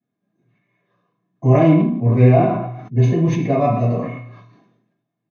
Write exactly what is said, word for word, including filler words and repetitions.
Orain, ordea, beste musika bat dator.